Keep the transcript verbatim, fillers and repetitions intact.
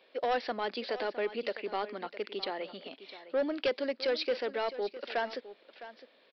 और सामाजिक सतह पर भी तकरीबात मुनक्किद की जा रही हैं। रोमन कैथोलिक चर्च के सरबराह पोप फ्रांसिस